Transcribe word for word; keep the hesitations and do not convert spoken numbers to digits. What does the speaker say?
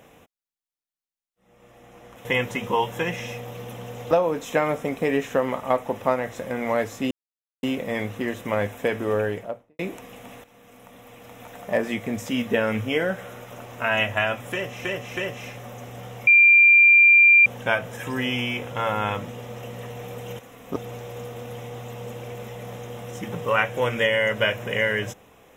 Fancy goldfish. Hello, it's Jonathan Kadish from Aquaponics N Y C, and here's my February update. As you can see down here, I have fish, fish, fish. Got three, um, see the black one there, back there is